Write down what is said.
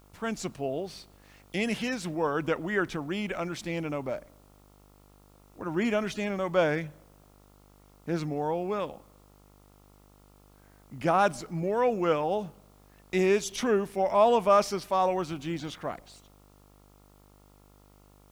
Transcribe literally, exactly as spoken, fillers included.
principles in his word that we are to read, understand, and obey. We're to read, understand, and obey his moral will. God's moral will is true for all of us as followers of Jesus Christ.